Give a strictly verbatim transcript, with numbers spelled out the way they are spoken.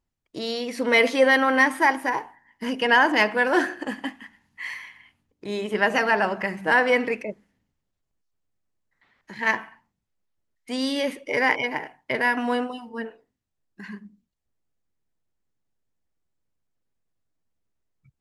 y sumergido en una salsa, ay, que nada más me acuerdo, y se me hace agua la boca, estaba bien rica. Ajá, sí, es- era, era, era muy, muy bueno. Ajá.